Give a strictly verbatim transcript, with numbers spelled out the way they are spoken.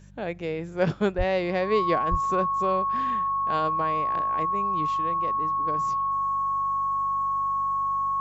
Okay, so there you have it, your answer. So, uh, my I I think you shouldn't get this because